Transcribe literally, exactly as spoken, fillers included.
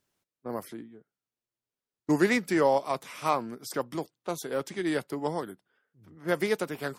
när man flyger. Då vill inte jag att han ska blotta sig. Jag tycker det är jätteobehagligt. Jag vet att det kan